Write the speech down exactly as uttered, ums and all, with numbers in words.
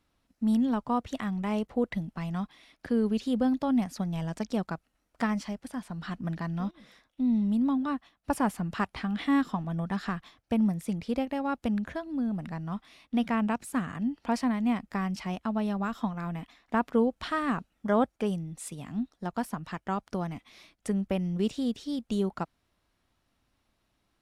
มิ้นท์แล้วก็พี่อังได้พูดถึงไปเนาะคือวิธีเบื้องต้นเนี่ยส่วนใหญ่แล้วจะเกี่ยวกับการใช้ประสาทสัมผัสเหมือนกันเนาะอืมมิ้นท์มองว่าประสาทสัมผัสทั้งห้าของมนุษย์อะค่ะเป็นเหมือนสิ่งที่เรียกได้ว่าเป็นเครื่องมือเหมือนกันเนาะในการรับสารเพราะฉะนั้นเนี่ยการใช้อวัยวะของเราเนี่ยรับรู้ภาพรสกลิ่นเสียงแล้วก็สัมผัสรอบตัวเนี่ยจึงเป็นวิธีที่ดีลกับ